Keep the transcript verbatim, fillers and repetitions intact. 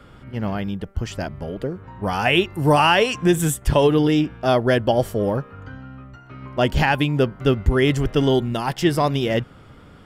you know, I need to push that boulder. Right, right. This is totally uh, Red Ball four. Like having the, the bridge with the little notches on the edge.